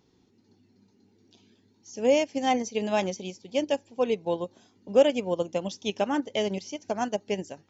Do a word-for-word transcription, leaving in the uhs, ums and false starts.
СВ финальные соревнования среди студентов по волейболу в городе Вологда. Мужские команды — это университет, команда Пенза.